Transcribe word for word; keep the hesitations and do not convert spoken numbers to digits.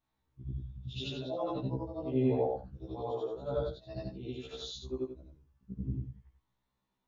She was born in Brooklyn, New York, the daughter of poet and Beatrice Goodman.